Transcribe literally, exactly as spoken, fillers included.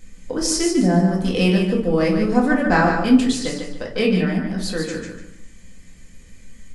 It was soon done with the aid of the boy, who hovered about, interested but ignorant of surgery.